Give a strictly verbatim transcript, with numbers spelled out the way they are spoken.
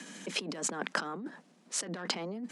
If he does not come, said D'Artagnan,